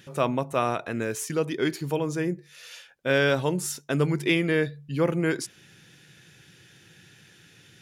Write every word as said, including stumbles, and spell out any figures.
Matta, Matta en uh, Sila die uitgevallen zijn. Uh, Hans. En dan moet één uh, Jorne...